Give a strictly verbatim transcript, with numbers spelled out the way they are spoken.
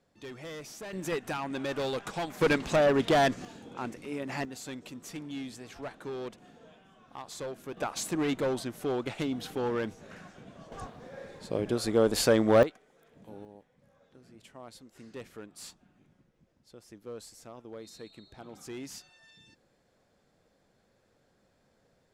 Do here, sends it down the middle, a confident player again, and Ian Henderson continues this record at Salford. That's three goals in four games for him. So does he go the same way, or does he try something different? Certainly versatile, the way he's taking penalties.